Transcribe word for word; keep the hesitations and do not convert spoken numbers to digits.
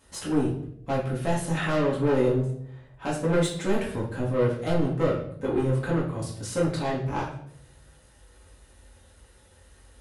Sweep by Professor Harold Williams has the most dreadful cover of any book that we have come across for some time past.